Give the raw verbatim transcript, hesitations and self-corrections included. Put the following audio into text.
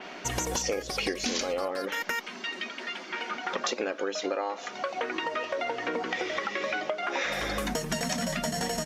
This thing is piercing my arm. I'm taking that bracelet off.